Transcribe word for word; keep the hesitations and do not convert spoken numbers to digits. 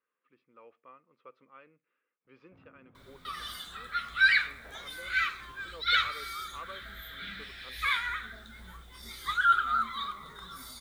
beruflichen Laufbahn. Und zwar zum einen, wir sind hier eine große Familie und zum anderen, wir können auf der Arbeit arbeiten und nicht so bekannt sein.